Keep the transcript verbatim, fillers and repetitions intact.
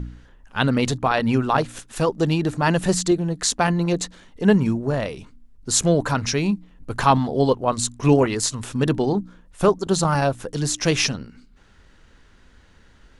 animated by a new life, felt the need of manifesting and expanding it in a new way. The small country, become all at once glorious and formidable, felt the desire for illustration.